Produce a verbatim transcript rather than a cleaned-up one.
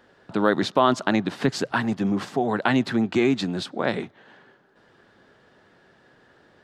the right response. I need to fix it. I need to move forward. I need to engage in this way.